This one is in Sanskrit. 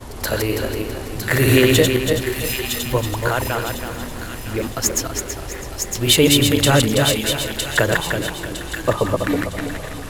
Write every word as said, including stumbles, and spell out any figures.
गृहे च कार्यम् अस्ति विषये विचार्य कदा अहम्